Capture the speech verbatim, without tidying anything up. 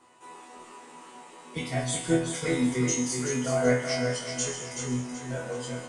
It has good three vehicles in direction to